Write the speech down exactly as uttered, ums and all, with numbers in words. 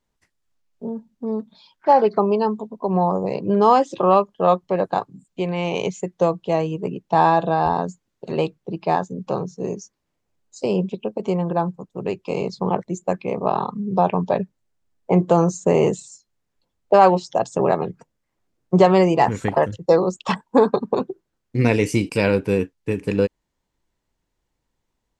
Ujú. Claro, y combina un poco como de, no es rock, rock, pero ca- tiene ese toque ahí de guitarras eléctricas, entonces sí, yo creo que tiene un gran futuro y que es un artista que va, va a romper. Entonces, te va a gustar seguramente. Ya me dirás, a ver Perfecto. si te gusta. Dale, sí, claro, te, te, te lo